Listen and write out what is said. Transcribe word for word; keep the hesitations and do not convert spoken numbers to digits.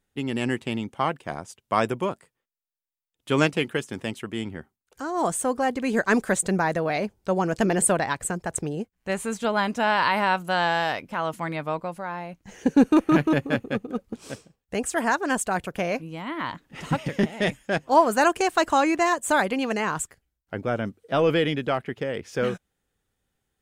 and entertaining podcast by the book. Jolenta and Kristen, thanks for being here. Oh, so glad to be here. I'm Kristen, by the way, the one with the Minnesota accent. That's me. This is Jolenta. I have the California vocal fry. Thanks for having us, Doctor K. Yeah, Doctor K. Oh, is that okay if I call you that? Sorry, I didn't even ask. I'm glad I'm elevating to Doctor K. So